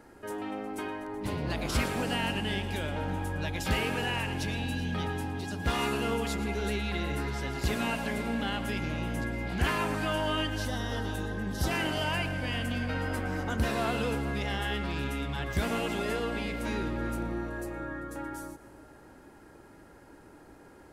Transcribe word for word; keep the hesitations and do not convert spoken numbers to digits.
Like a ship without an anchor, like a slave without a chain. Just the thought of those sweet ladies as a shiver through my veins. Now we're going shining, shining like brand new. I'll never look behind me, my troubles will be few.